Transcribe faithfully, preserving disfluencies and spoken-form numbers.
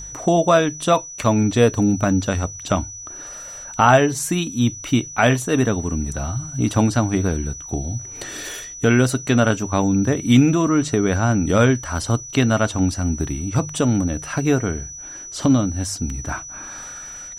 포괄적 경제 동반자 협정 알씨이피, 알셉이라고 부릅니다. 이 정상회의가 열렸고 열여섯 개 나라 주 가운데 인도를 제외한 열다섯 개 나라 정상들이 협정문에 타결을 선언했습니다.